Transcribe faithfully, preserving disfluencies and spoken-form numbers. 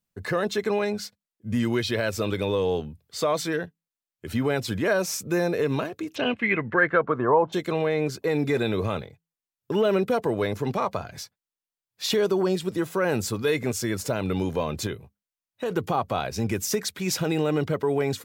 The current chicken wings? Do you wish you had something a little saucier? If you answered yes, then it might be time for you to break up with your old chicken wings and get a new honey. Lemon pepper wing from Popeyes. Share the wings with your friends so they can see it's time to move on too. Head to Popeyes and get six-piece honey lemon pepper wings